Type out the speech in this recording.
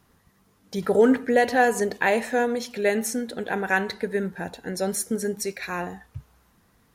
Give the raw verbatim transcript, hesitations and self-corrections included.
Die Grundblätter sind eiförmig glänzend und am Rand gewimpert, ansonsten sind sie kahl.